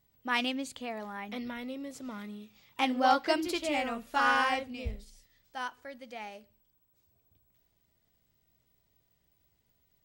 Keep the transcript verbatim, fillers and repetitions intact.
My name is Caroline. And my name is Amani. And, and welcome, welcome to, to Channel five News. Thought for the day.